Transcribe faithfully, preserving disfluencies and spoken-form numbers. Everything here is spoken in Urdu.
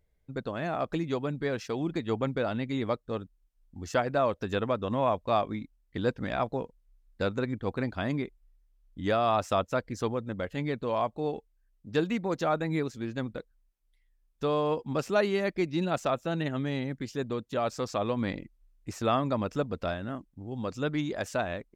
پہ تو ہیں، عقلی جوبن پہ اور شعور کے جوبن پہ آنے کے لیے وقت اور مشاہدہ اور تجربہ دونوں آپ کا ابھی قلت میں، آپ کو در در کی ٹھوکریں کھائیں گے یا اساتذہ کی صحبت میں بیٹھیں گے تو آپ کو جلدی پہنچا دیں گے اس وزڈم تک. تو مسئلہ یہ ہے کہ جن اساتذہ نے ہمیں پچھلے دو چار سو سالوں میں اسلام کا مطلب بتایا نا، وہ مطلب ہی ایسا ہے